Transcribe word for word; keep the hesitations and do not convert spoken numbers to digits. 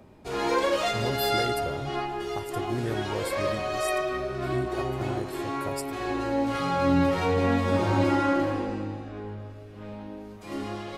Months later, after William was released, he applied for custody.